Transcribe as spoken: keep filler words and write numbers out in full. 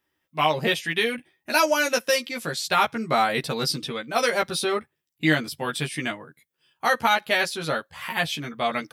Bottle History Dude, and I wanted to thank you for stopping by to listen to another episode here on the Sports History Network. Our podcasters are passionate about uncovering